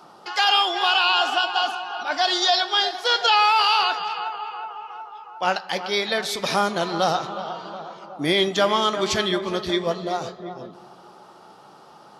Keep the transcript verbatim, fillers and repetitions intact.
करो वरासतस मगर ये मुंसदाक पढ़ अकेले सुभान अल्लाह मेन जवान वुशन युकन थी वल्लाह